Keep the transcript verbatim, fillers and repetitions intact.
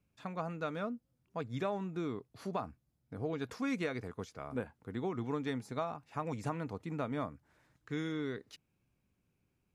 참가한다면 이 라운드 후반 네, 혹은 이제 투웨이 계약이 될 것이다. 네. 그리고 르브론 제임스가 향후 이, 삼 년 더 뛴다면 그